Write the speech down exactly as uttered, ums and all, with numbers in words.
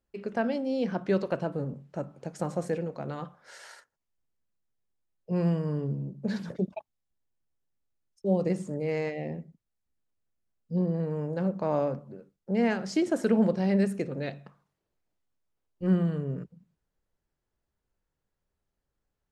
いくために発表とか多分た、たくさんさせるのかな。うん。そうですね。うん。なんか、ね、審査する方も大変ですけどね。うん。